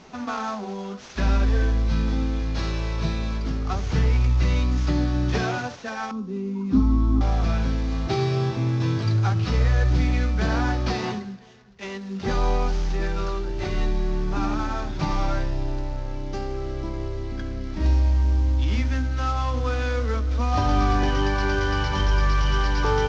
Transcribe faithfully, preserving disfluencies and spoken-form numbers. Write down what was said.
My old stutter, I'll say things just how they are. I cared for you back then, and you're still in my heart. Even though we're apart.